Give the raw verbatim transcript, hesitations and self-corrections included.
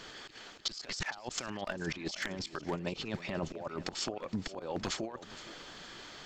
Discuss how thermal energy is transferred when making a pan of water before boil before